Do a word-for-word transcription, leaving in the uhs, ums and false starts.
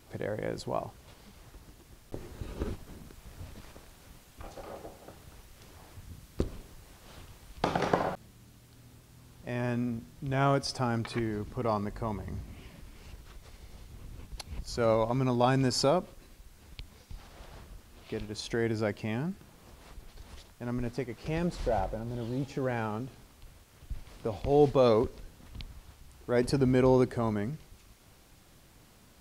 pit area as well. And now it's time to put on the combing. So I'm going to line this up, get it as straight as I can, and I'm going to take a cam strap and I'm going to reach around the whole boat right to the middle of the combing.